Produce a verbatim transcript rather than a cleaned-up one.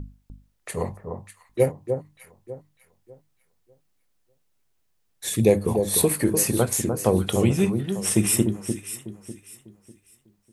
Tu vois. Bien, bien, je suis d'accord. Sauf que c'est pas que c'est pas autorisé, c'est que c'est